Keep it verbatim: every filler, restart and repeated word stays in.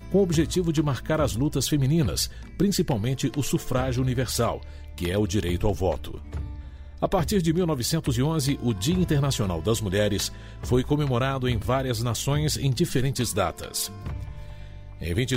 com o objetivo de marcar as lutas femininas, principalmente o sufrágio universal, que é o direito ao voto. A partir de mil novecentos e onze, o Dia Internacional das Mulheres foi comemorado em várias nações em diferentes datas. Em vinte